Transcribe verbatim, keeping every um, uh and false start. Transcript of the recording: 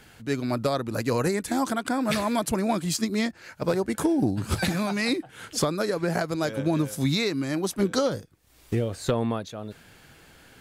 Big on my daughter, be like, yo, are they in town? Can I come? I know I'm not twenty-one. Can you sneak me in? I'm like, yo, be cool. You know what I mean? So I know y'all been having like yeah, a wonderful yeah. year, man. What's been good? Yo, so much on it.